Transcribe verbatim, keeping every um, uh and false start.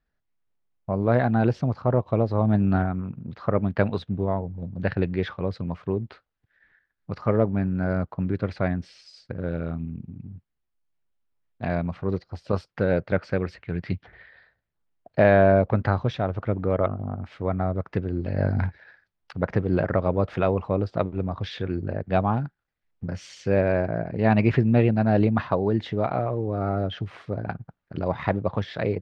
والله انا لسه متخرج خلاص، هو من متخرج من كام اسبوع وداخل الجيش خلاص المفروض. متخرج من كمبيوتر ساينس. المفروض اتخصصت تراك سايبر سيكيورتي. كنت هخش على فكرة تجارة في- وانا بكتب ال بكتب ال- الرغبات في الاول خالص قبل ما اخش الجامعة. بس آه، يعني جه في دماغي ان انا ليه ما احولش بقى واشوف، آه، لو حابب اخش اي